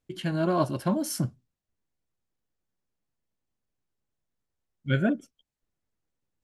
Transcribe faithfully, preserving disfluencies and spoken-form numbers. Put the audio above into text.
Bir kenara at atamazsın. Evet.